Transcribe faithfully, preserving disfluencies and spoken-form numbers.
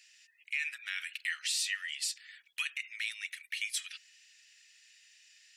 and the Mavic Air series, but it mainly competes with